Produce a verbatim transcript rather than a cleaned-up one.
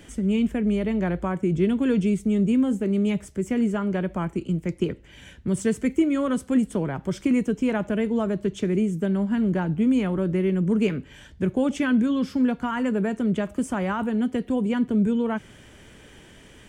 një infermiere nga reparti i ginekologjisë, një ndihmës dhe një mjek specializant nga reparti infektiv. Mos respektimi i orës policore apo shkelje të tjera të rregullave të qeverisë dënohen nga dy mijë euro deri në burgim, ndërkohë që janë mbyllur shumë lokale dhe vetëm gjatë kësaj jave në Tetov janë të mbyllura